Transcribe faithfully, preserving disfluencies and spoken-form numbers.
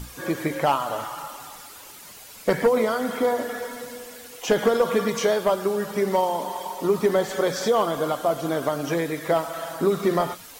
santificare. E poi anche c'è quello che diceva l'ultimo, l'ultima espressione della pagina evangelica, l'ultima